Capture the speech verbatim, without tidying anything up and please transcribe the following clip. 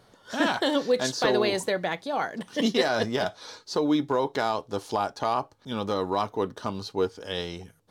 Yeah. Which, so, by the way, is their backyard. yeah, yeah. So we broke out the flat top. You know, the Rockwood comes with a